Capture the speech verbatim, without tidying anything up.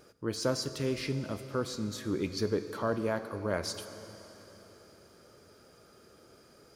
Resuscitation of persons who exhibit cardiac arrest.